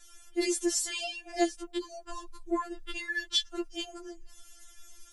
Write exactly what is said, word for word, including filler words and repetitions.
It is the same as the blue book or the peerage of England.